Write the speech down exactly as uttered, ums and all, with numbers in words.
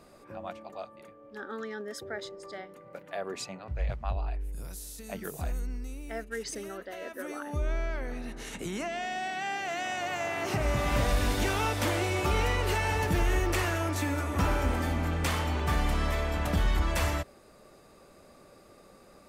how much I love you. Not only on this precious day, but every single day of my life and your life. Every single day of your life. Yeah. You're bringing heaven down to earth.